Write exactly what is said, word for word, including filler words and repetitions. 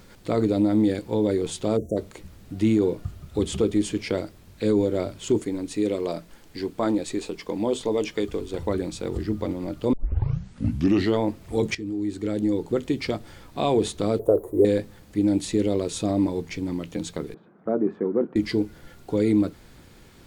tako da nam je ovaj ostatak dio od sto tisuća eura sufinancirala županija Sisačko-moslavačka i to zahvaljujem se evo županu na tome. Držao općinu u izgradnji ovog vrtića, a ostatak je financirala sama općina Martinska Veznica. Radi se o vrtiću koji ima